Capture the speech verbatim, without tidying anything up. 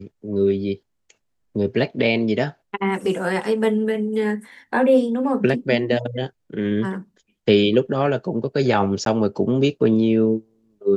người gì, người Black Band gì đó, À, bị đội ở bên bên ờ, áo đen đúng không? Black Chính Panther đó. Ừ. À, thì lúc đó là cũng có cái dòng, xong rồi cũng biết bao nhiêu người